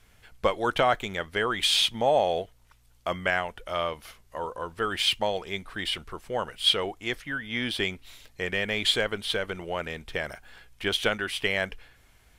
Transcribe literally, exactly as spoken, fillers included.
But we're talking a very small amount of, or, or very small increase in performance. So if you're using an N A seven seven one antenna, just understand